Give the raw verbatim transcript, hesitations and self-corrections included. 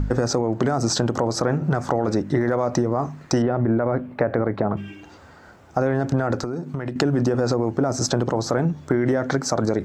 വിദ്യാഭ്യാസ വകുപ്പിലെ assistant professor in nephrology Ezhava തീവ തീയ ബില്ലവ കാറ്റഗറിക്കാണ്. അത് കഴിഞ്ഞാൽ പിന്നെ അടുത്തത് മെഡിക്കൽ വിദ്യാഭ്യാസ വകുപ്പിൽ assistant professor in paediatric surgery